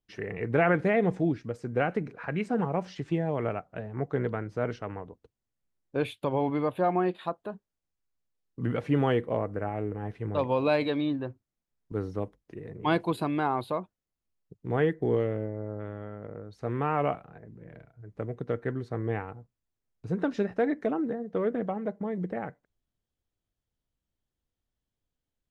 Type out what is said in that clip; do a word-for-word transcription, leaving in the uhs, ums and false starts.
يعني الدراع بتاعي ما فيهوش، بس الدراعات الحديثه ما اعرفش فيها ولا لا، يعني ممكن نبقى نسرش على الموضوع ده. ايش؟ طب هو بيبقى فيها مايك حتى؟ بيبقى فيه مايك، اه الدراع اللي معايا فيه طب مايك. والله جميل ده. بالظبط يعني. مايك وسماعة صح؟ مايك وسماعه لا، يعني انت ممكن تركب له سماعه، بس انت مش هتحتاج الكلام ده، يعني انت اوريدي هيبقى عندك مايك بتاعك.